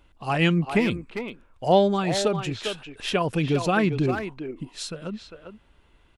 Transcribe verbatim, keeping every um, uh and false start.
I am king. I am king. All my All subjects, subjects shall think, shall as, think I, do, as I do, he said. He said.